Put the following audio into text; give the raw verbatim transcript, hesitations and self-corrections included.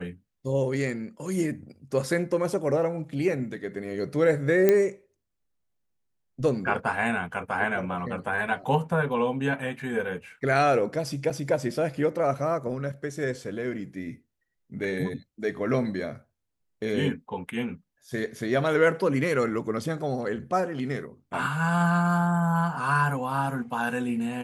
Todo bien. Oye, tu acento me hace acordar a un cliente que tenía yo. ¿Tú eres de dónde? Cartagena, De Cartagena, hermano, Cartagena. Cartagena, costa de Colombia, hecho y derecho. Claro, casi, casi, casi. Sabes que yo trabajaba con una especie de celebrity de, Mm, de Colombia. Eh, Sí, ¿con quién? se, se llama Alberto Linero, lo conocían como el padre Linero. Ah, Aro, Aro, el padre